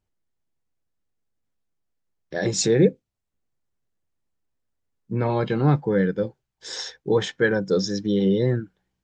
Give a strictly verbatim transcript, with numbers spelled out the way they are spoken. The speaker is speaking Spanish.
¿En serio? No, yo no me acuerdo. Uy, pero entonces bien.